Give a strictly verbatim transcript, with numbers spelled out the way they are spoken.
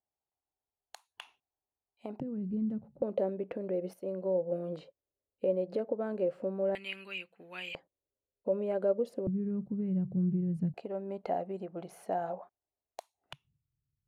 Empewo egenda kukunta mu bitundu ebisinga obungi. Eno ejja kuba ng'efuumuula n'engoye ku waya. Omuyaga gusuubirwa okubeera ku mbiro za kiromita abiri buli ssaawa.